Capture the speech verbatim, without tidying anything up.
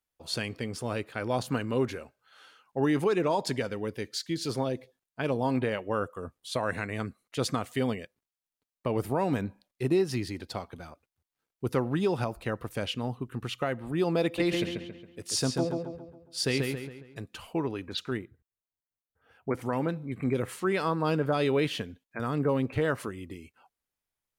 saying things like, I lost my mojo. Or we avoid it altogether with excuses like, I had a long day at work, or sorry, honey, I'm just not feeling it. But with Roman, it is easy to talk about. With a real healthcare professional who can prescribe real medication. It's, it's simple, simple safe, safe, and totally discreet. With Roman, you can get a free online evaluation and ongoing care for E D,